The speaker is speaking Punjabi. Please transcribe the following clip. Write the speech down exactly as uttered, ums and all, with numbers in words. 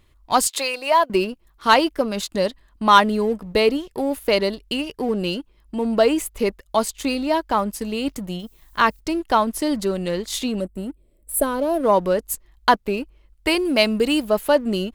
ਆਸਟ੍ਰੇਲੀਆ ਦੇ ਹਾਈ ਕਮਿਸ਼ਨਰ ਮਾਣਯੋਗ ਬੈਰੀ ਓ ਫਰੈੱਲ ਏ ਓ ਨੇ ਮੁੰਬਈ ਸਥਿਤ ਆਸਟ੍ਰੇਲੀਆ ਕੌਂਸੂਲੇਟ ਦੀ acting council general Shrimati Sarah Roberts ਅਤੇ ਤਿੰਨ ਮੈਂਬਰੀ ਵਫ਼ਦ ਨੇ